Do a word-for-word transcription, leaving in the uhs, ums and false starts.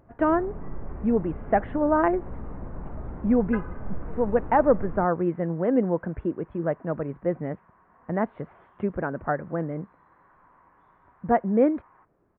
on, you will be sexualized, you will be, for whatever bizarre reason, women will compete with you like nobody's business, and that's just stupid on the part of women. But men